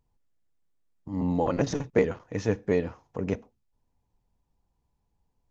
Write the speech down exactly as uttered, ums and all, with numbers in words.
Mm, Bueno, eso espero, eso espero. Porque